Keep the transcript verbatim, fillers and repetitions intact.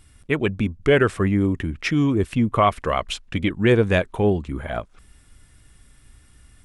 It would be better for you to chew a few cough drops to get rid of that cold you have.